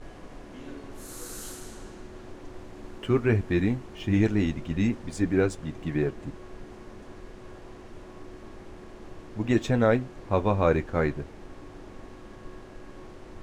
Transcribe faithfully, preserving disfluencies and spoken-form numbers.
Tur rehberi şehirle ilgili bize biraz bilgi verdi. Bu geçen ay hava harikaydı.